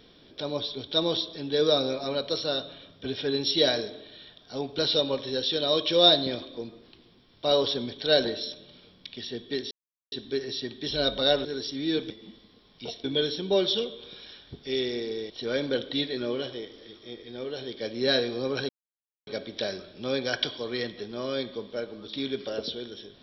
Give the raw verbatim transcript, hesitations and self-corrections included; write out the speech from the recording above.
Estamos, lo estamos endeudando a una tasa preferencial, a un plazo de amortización a ocho años, con pagos semestrales que se, se, se empiezan a pagar recibido y el primer desembolso, eh, se va a invertir en obras de, en obras de calidad, en obras de capital, no en gastos corrientes, no en comprar combustible, pagar sueldos, etcétera.